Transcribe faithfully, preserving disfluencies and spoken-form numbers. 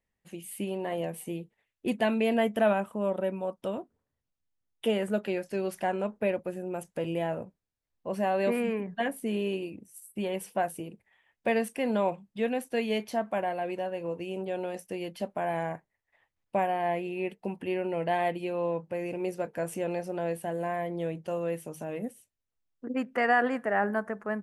oficina y así. Y también hay trabajo remoto, que es lo que yo estoy buscando, pero pues es más peleado. O sea, de Sí, oficina sí, sí es fácil, pero es que no, yo no estoy hecha para la vida de Godín, yo no estoy hecha para, para ir, cumplir un horario, pedir mis vacaciones una vez al año y todo eso, ¿sabes? literal, literal, no te puedo